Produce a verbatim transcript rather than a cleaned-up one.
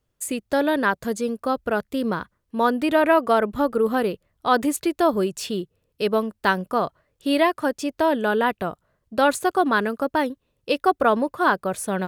ଶୀତଲନାଥଜୀଙ୍କ ପ୍ରତିମା ମନ୍ଦିରର ଗର୍ଭଗୃହରେ ଅଧିଷ୍ଠିତ ହୋଇଛି ଏବଂ ତାଙ୍କ ହୀରାଖଚିତ ଲଲାଟ ଦର୍ଶକମାନଙ୍କ ପାଇଁ ଏକ ପ୍ରମୁଖ ଆକର୍ଷଣ ।